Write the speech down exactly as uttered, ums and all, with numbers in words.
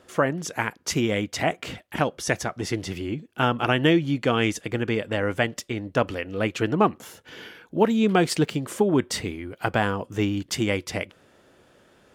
friends at T A Tech helped set up this interview, um, and I know you guys are going to be at their event in Dublin later in the month. What are you most looking forward to about the T A Tech?